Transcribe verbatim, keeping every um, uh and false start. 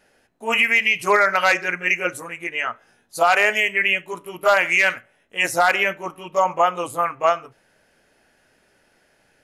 कुछ भी नहीं छोड़न लगा। इधर मेरी गल सुनी कि नहीं, सारिया दी जिहड़ियां करतूतां हैगियां ये सारियां करतूतां बंद हो सन बंद।